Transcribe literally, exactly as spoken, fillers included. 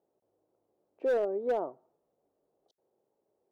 这样